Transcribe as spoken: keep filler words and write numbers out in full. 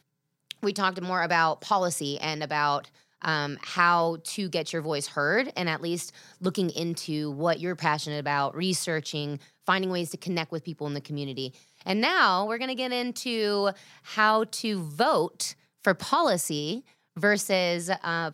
we talked more about policy and about um, how to get your voice heard, and at least looking into what you're passionate about, researching, finding ways to connect with people in the community. And now we're going to get into how to vote for policy versus uh,